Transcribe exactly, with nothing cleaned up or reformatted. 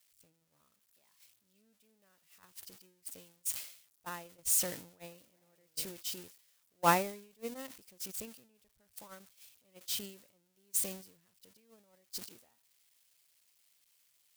thing wrong. Yeah, you do not have to do things by this certain way in order to achieve. Why are you doing that? Because you think you need to perform and achieve, and these things you have to do in order to do that.